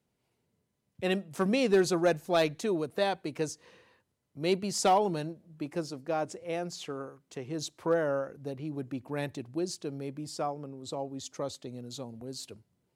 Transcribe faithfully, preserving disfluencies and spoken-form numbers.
And for me, there's a red flag too with that, because maybe Solomon, because of God's answer to his prayer that he would be granted wisdom, maybe Solomon was always trusting in his own wisdom.